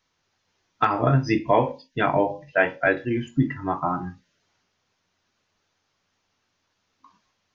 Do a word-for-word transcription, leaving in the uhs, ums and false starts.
Aber sie braucht ja auch gleichaltrige Spielkameraden.